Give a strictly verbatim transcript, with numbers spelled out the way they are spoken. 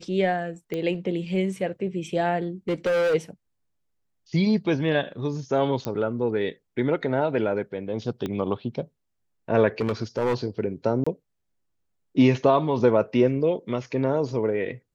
tecnologías, de la inteligencia artificial, de todo eso. Sí, pues mira, justo estábamos hablando de, primero que nada, de la dependencia tecnológica a la que nos estamos enfrentando y estábamos debatiendo más que nada sobre